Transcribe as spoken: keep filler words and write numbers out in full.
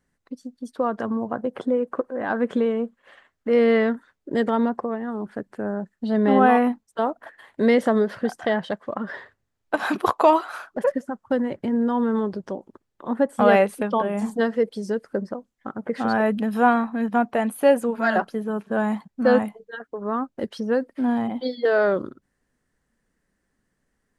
petite histoire d'amour avec les, co- avec les, les, les dramas coréens, en fait. Euh, j'aimais énormément Ouais. ça, mais ça me frustrait à chaque fois Pourquoi? parce que ça prenait énormément de temps. En fait, il y a Ouais, tout le c'est temps vrai. dix-neuf épisodes comme ça, enfin, quelque chose comme Ouais, une vingt, une vingtaine, seize ou vingt Voilà, épisodes, ouais. seize, Ouais. dix-neuf ou vingt épisodes. Ouais. Puis, euh,